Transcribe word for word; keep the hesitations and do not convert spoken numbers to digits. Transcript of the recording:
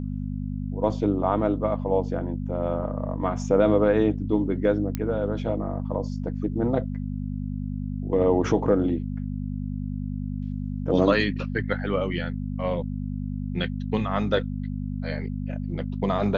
وراس العمل بقى خلاص يعني انت مع السلامه بقى، ايه تدوم بالجزمه كده يا باشا، انا خلاص استكفيت منك وشكرا ليك. تمام. والله ده فكره حلوه قوي يعني. اه انك تكون عندك يعني, يعني انك تكون عندك